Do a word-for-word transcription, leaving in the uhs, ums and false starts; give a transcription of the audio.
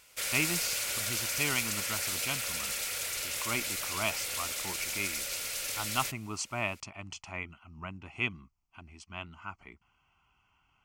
Davis, from his appearing in the dress of a gentleman, was greatly caressed by the Portuguese, and nothing was spared to entertain and render him and his men happy.